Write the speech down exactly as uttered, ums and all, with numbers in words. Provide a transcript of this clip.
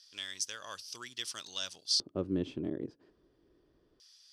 missionaries, there are three different levels of missionaries.